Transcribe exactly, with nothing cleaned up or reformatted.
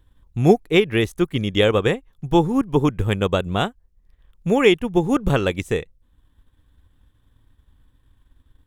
মোক এই ড্ৰেছটো কিনি দিয়াৰ বাবে বহুত বহুত ধন্যবাদ, মা! মোৰ এইটো বহুত ভাল লাগিছে।